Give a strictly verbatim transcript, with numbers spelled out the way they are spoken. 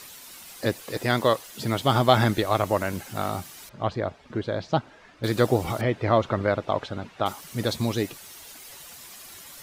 että et ihan kun siinä olisi vähän vähempi arvoinen ää, asia kyseessä. Ja sitten joku heitti hauskan vertauksen, että mitäs musiikki